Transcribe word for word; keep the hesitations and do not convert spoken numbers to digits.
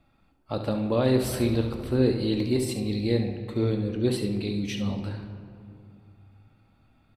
Атамбаев сыйлыкты элге сиңирген көөнөргөс эмгеги үчүн алды.